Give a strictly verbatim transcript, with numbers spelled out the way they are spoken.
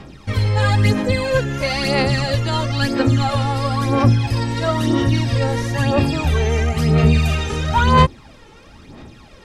And if you care, don't let them know. Don't give yourself away.